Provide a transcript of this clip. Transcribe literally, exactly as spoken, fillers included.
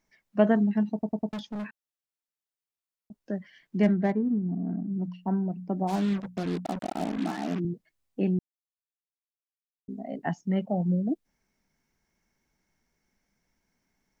بدل ما هنحط شوية جمبري متحمر طبعا بالقطع مع ال... ال... الأسماك عموما.